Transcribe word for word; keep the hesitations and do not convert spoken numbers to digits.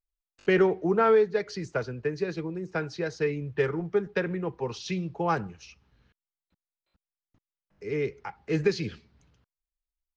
Pero una vez ya exista sentencia de segunda instancia, se interrumpe el término por cinco años. Eh, es decir,